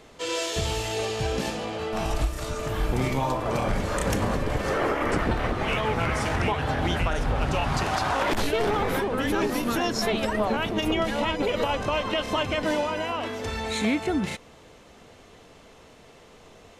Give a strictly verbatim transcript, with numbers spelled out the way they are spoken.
实证